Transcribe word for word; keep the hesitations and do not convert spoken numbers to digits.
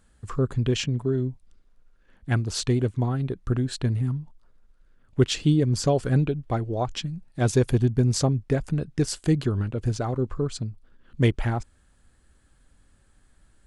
of her condition grew, and the state of mind it produced in him, which he himself ended by watching, as if it had been some definite disfigurement of his outer person, may pass